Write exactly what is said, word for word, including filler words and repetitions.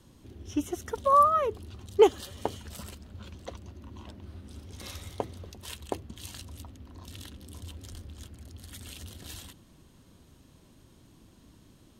She says, come on.